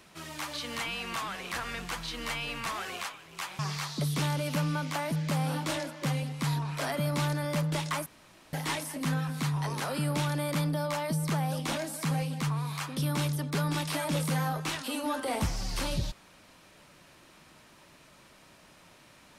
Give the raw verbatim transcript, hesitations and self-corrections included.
Put your name on it. Come and put your name on it. It's not even my birthday, my birthday. But he wanna lick the ice, the icing off. I know you want it in the worst way, the worst way. Can't wait to blow my candles out. He want that cake.